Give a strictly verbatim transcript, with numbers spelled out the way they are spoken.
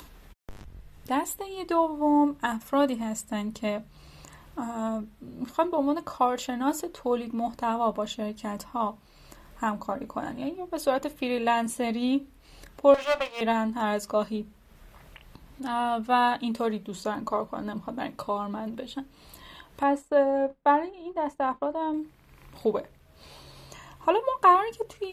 دسته دوم افرادی هستن که میخوان به عنوان کارشناس تولید محتوا با شرکت ها همکاری کنن، یعنی به صورت فریلنسری پروژه بگیرن هر از گاهی و اینطوری دوست دارن کار کنن، نمیخواد برای کارمند بشن. پس برای این دسته افراد هم خوبه. حالا ما قراره که توی